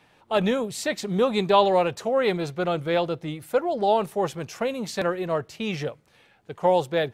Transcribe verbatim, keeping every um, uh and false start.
A new six million dollar auditorium has been unveiled at the Federal Law Enforcement Training Center in Artesia. The Carlsbad